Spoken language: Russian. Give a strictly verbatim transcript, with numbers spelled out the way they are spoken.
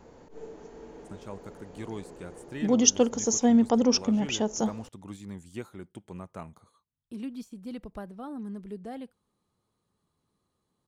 Сначала как-то геройски отстреливались, Будешь только со легко своими быстро подружками положили, общаться. потому что грузины въехали тупо на танках. И люди сидели по подвалам и наблюдали,